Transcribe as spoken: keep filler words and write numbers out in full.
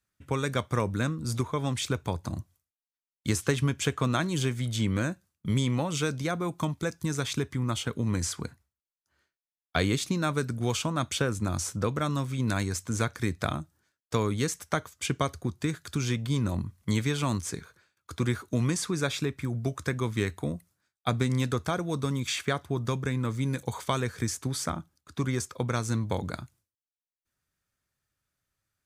polega problem z duchową ślepotą. Jesteśmy przekonani, że widzimy, mimo że diabeł kompletnie zaślepił nasze umysły. A jeśli nawet głoszona przez nas dobra nowina jest zakryta, to jest tak w przypadku tych, którzy giną, niewierzących, których umysły zaślepił Bóg tego wieku, aby nie dotarło do nich światło dobrej nowiny o chwale Chrystusa, który jest obrazem Boga.